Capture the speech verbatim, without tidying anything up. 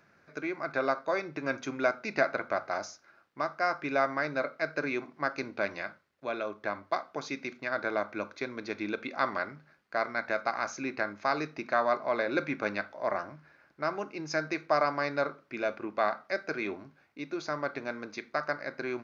Ethereum adalah koin dengan jumlah tidak terbatas, maka bila miner Ethereum makin banyak, walau dampak positifnya adalah blockchain menjadi lebih aman karena data asli dan valid dikawal oleh lebih banyak orang, namun insentif para miner bila berupa Ethereum itu sama dengan menciptakan Ethereum